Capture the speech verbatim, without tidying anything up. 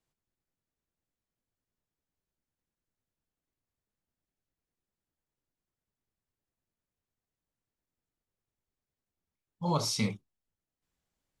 Oh sì,